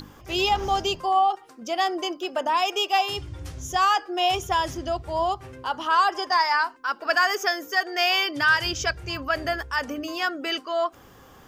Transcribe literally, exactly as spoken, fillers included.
PM Modi को जन्मदिन की बधाई दी गई, साथ में सांसदों को आभार जताया। आपको बता दें, संसद ने नारी शक्ति वंदन अधिनियम बिल को